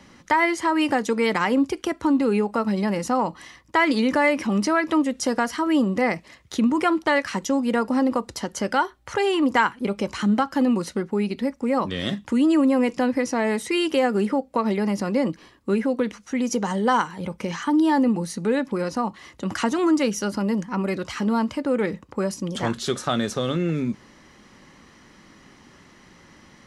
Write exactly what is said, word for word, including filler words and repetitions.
딸 사위 가족의 라임 특혜펀드 의혹과 관련해서 딸 일가의 경제활동 주체가 사위인데 김부겸 딸 가족이라고 하는 것 자체가 프레임이다 이렇게 반박하는 모습을 보이기도 했고요. 네. 부인이 운영했던 회사의 수의계약 의혹과 관련해서는 의혹을 부풀리지 말라 이렇게 항의하는 모습을 보여서 좀 가족 문제에 있어서는 아무래도 단호한 태도를 보였습니다. 정치적 사안에서는